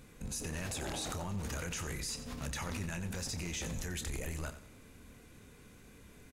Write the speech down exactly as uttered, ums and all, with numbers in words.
And answers gone without a trace. A Target nine investigation Thursday at eleven.